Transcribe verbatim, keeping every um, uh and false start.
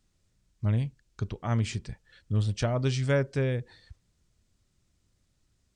Нали? Като амишите. Не означава да живеете